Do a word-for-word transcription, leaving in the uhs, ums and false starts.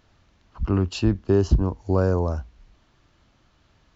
включи песню лейла